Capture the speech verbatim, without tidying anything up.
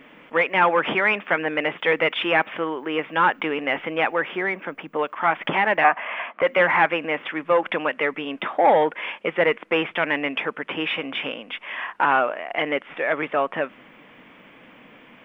Right now we're hearing from the minister that she absolutely is not doing this, and yet we're hearing from people across Canada that they're having this revoked, and what they're being told is that it's based on an interpretation change, uh, and it's a result of